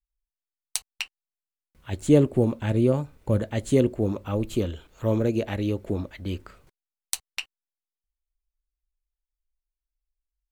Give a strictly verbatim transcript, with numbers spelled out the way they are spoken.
Achiel kuom ariyo kod achiel kuom auchiel romre gi ariyo kuom adek.